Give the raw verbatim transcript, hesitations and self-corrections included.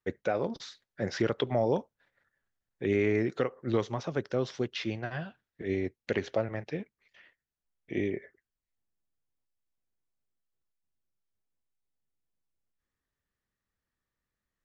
afectados, en cierto modo. Eh, creo, los más afectados fue China, eh, principalmente. Eh,